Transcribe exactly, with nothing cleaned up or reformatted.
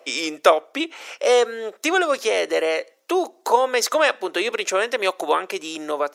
intoppi. E, ti volevo chiedere, tu come, siccome appunto io principalmente mi occupo anche di innovazione,